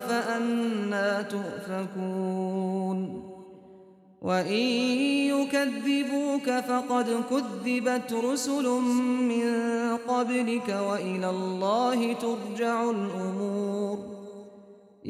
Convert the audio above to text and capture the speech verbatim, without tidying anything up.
فأنى تؤفكون وإن يكذبوك فقد كذبت رسل من قبلك وإلى الله ترجع الأمور